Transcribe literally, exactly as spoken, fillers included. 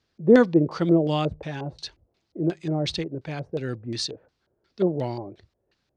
There have been criminal laws passed in, the, in our state in the past that are abusive. They're wrong.